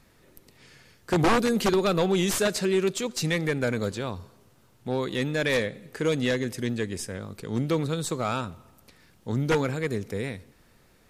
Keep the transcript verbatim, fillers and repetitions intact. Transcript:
그 모든 기도가 너무 일사천리로 쭉 진행된다는 거죠. 뭐 옛날에 그런 이야기를 들은 적이 있어요. 운동선수가 운동을 하게 될 때